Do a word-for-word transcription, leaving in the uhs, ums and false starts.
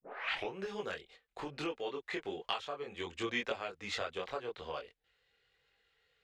সন্দেহ নাই ক্ষুদ্র পদক্ষেপও আশাব্যঞ্জক যদি তাহার দিশা যথাযথ হয়।